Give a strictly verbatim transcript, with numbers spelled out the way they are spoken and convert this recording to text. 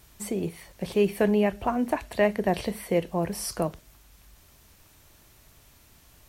syth, felly aethon ni a'r plant adre gyda'r llythyr o'r ysgol.